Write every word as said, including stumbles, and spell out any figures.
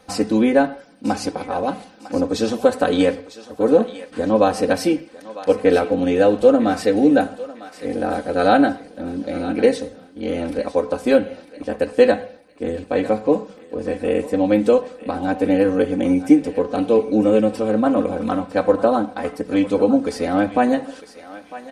se tuviera, más se pagaba. Bueno, pues eso fue hasta ayer, ¿de acuerdo? Ya no va a ser así, porque la comunidad autónoma segunda, eh, la catalana, en, en ingreso y en aportación, y la tercera, que es el País Vasco, pues desde este momento van a tener un régimen distinto. Por tanto, uno de nuestros hermanos, los hermanos que aportaban a este proyecto común que se llama España,